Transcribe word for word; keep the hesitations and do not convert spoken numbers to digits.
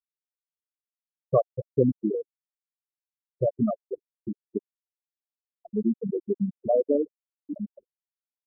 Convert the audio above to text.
Chapter twenty-eight, talking about the Bible and